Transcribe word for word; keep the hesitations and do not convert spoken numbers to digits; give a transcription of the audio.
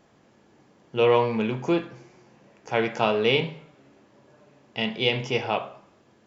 Lorong Melukut Karikal Lane and A M K Hub